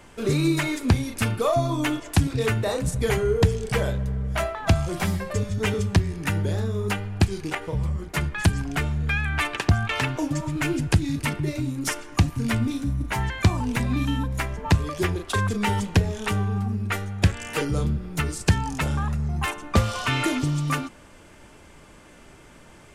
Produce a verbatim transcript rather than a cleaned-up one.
Leave me to go to a dance, girl. Are you going down to the party tonight? I want you to dance with me, only me. You're gonna check me down at Columbus tonight. Come on.